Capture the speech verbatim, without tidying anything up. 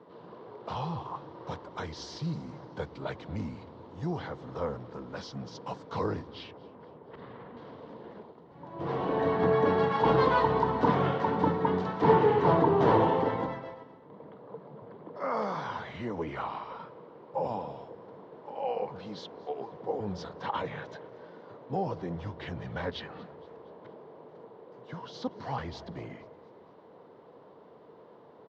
Ah, but I see that, like me, you have learned the lessons of courage. Ah, here we are. Oh, oh, these old bones are tired. More than you can imagine. You surprised me.